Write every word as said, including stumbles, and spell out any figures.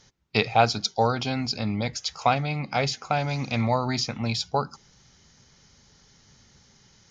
It has its origins in mixed climbing, ice climbing, and more recently sport climbing.